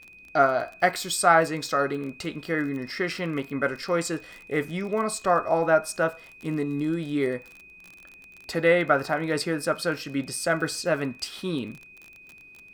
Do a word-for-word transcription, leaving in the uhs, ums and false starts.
uh, exercising, starting taking care of your nutrition, making better choices. If you want to start all that stuff in the new year, today, by the time you guys hear this episode, should be December seventeenth.